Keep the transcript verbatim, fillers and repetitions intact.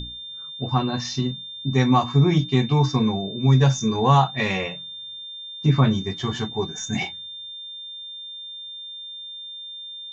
お話で、まあ古いけど、その思い出すのは、えー、ティファニーで朝食をですね。